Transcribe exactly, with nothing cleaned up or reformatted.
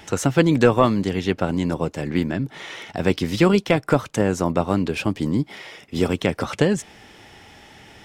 Symphonique de Rome dirigé par Nino Rota lui-même, avec Viorica Cortez en baronne de Champigny. Viorica Cortez